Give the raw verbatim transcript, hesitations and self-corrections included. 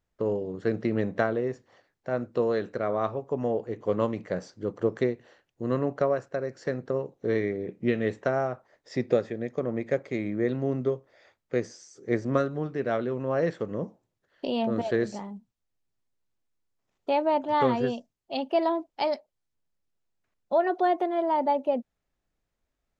tanto sentimentales, tanto el trabajo como económicas. Yo creo que uno nunca va a estar exento eh, y en esta situación económica que vive el mundo, pues es más vulnerable uno a eso, ¿no? Sí, es Entonces, verdad. Sí, es verdad. entonces, Y es que los, el- uno puede tener la edad que